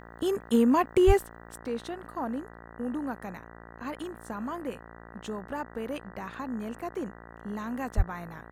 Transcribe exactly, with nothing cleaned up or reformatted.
ᱤᱧ ᱮᱢ ᱟᱨ T S station ᱠᱷᱚᱱᱤᱧ ᱩᱰᱩᱠ ᱟᱠᱟᱱᱟ ᱟᱨ ᱤᱧ ᱥᱟᱢᱟᱝ ᱨᱮ ᱡᱚᱵᱽᱨᱟ ᱯᱮᱨᱮᱡ ᱰᱟᱦᱟᱨ ᱧᱮᱞ ᱠᱟᱛᱮᱧ ᱞᱟᱸᱜᱟ ᱪᱟᱵᱟᱭᱮᱱᱟ ᱾